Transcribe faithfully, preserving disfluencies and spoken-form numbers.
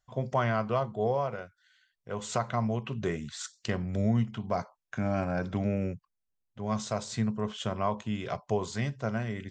acompanhado agora é o Sakamoto Days, que é muito bacana, é de um, de um assassino profissional que aposenta, né? Ele